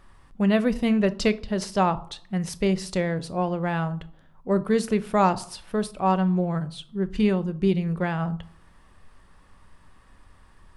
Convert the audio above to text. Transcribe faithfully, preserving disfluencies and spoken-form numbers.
When everything that ticked has stopped, and space stares all around, or grisly frost's first autumn morns repeal the beating ground.